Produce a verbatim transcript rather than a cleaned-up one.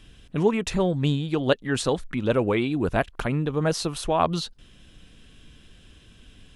And will you tell me you'll let yourself be led away with that kind of a mess of swabs?